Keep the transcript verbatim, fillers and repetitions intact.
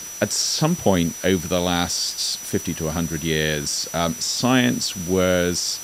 At some point over the last fifty to one hundred years, um, science was